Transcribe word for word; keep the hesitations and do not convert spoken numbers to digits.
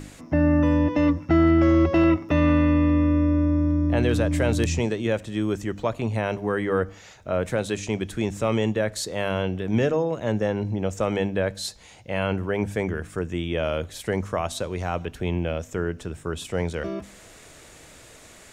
And there's that transitioning that you have to do with your plucking hand, where you're uh, transitioning between thumb index and middle, and then you know thumb index and ring finger for the uh, string cross that we have between uh, third to the first strings there.